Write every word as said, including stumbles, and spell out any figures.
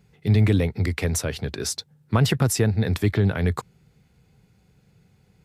in den Gelenken gekennzeichnet ist. Manche Patienten entwickeln eine